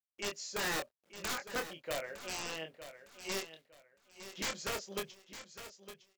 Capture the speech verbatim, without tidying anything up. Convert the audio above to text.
it's uh, not cookie cutter, and it gives us leg- gives us leg-